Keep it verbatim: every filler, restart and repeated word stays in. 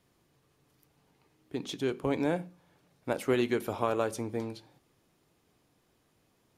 Pinch it to a point there, and that's really good for highlighting things.